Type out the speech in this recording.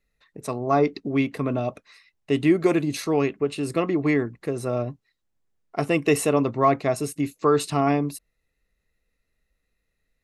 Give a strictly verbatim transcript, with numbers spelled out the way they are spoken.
It's a light week coming up. They do go to Detroit, which is going to be weird because uh, I think they said on the broadcast, this is the first time